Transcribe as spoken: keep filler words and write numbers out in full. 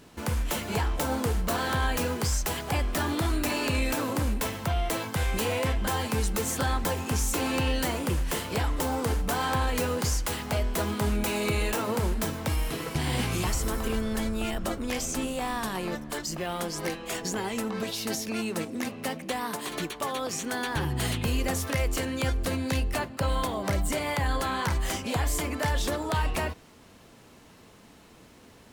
Я улыбаюсь этому миру, не боюсь быть слабой и сильной. Я улыбаюсь этому миру. Я смотрю на небо, мне сияют звезды. Знаю, быть счастливой никогда не поздно, и до сплетен нету никакого дела. Я всегда жила как